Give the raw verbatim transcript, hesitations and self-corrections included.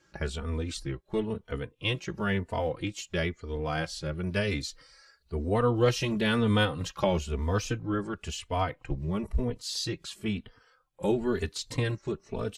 has unleashed the equivalent of an inch of rainfall each day for the last seven days. The water rushing down the mountains caused the Merced River to spike to one point six feet over its ten-foot flood